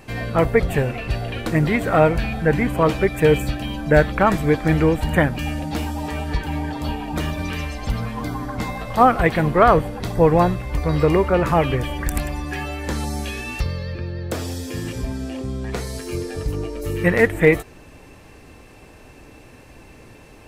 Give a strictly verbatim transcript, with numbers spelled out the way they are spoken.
our picture, and these are the default pictures that comes with Windows ten. Or I can browse for one from the local hard disk. In it fits